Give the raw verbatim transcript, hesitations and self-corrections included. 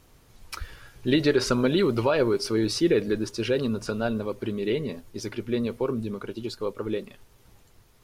Лидеры Сомали удваивают свои усилия для достижения национального примирения и закрепления форм демократического правления.